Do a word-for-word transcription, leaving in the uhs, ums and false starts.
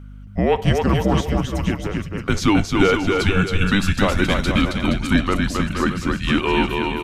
Milwaukee's gonna force forces to get that. And so, that's, that's, that's, you're basically tying it into the state medical state, right? The idea of